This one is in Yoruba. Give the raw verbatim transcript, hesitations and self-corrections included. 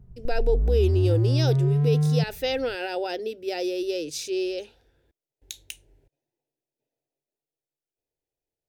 gba gbogbo ènìyàn níyànjú wípé kí a fẹ́ràn ara wa níbi ayẹyẹ ìṣe